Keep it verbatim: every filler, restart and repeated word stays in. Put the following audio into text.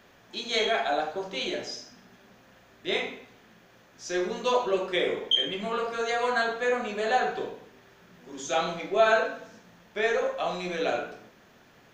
y llega a las costillas. Bien, segundo bloqueo, el mismo bloqueo diagonal pero a nivel alto. Cruzamos igual, pero a un nivel alto.